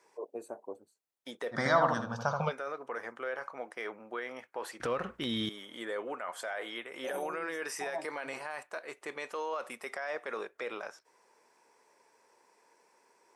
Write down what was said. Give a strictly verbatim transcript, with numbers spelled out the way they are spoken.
esas cosas. Y te pega porque tú me estás comentando que, por ejemplo, eras como que un buen expositor y, y de una, o sea, ir, ir a una universidad que maneja esta, este método a ti te cae, pero de perlas.